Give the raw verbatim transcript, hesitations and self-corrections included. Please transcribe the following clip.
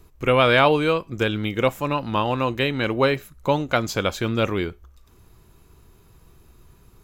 Prueba de audio del micrófono Maono Gamerwave con cancelación de ruido.